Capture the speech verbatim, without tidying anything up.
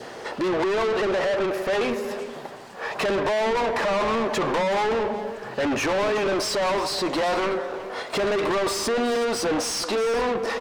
be willed into having faith? Can bone come to bone and join themselves together? Can they grow sinews and skin?